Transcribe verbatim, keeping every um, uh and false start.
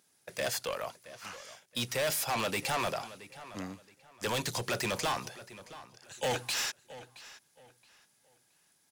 E T F då då. I T F hamnade i Kanada. Mm. Det var inte kopplat till något land. Och